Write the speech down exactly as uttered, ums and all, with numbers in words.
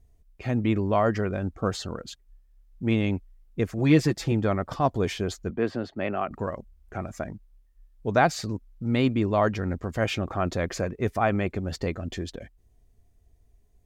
can be larger than personal risk. Meaning, if we as a team don't accomplish this, the business may not grow, kind of thing. Well, that's maybe larger in a professional context than if I make a mistake on Tuesday.